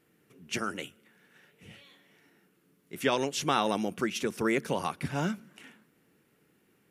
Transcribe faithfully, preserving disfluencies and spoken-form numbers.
journey. If y'all don't smile, I'm going to preach till three o'clock, huh?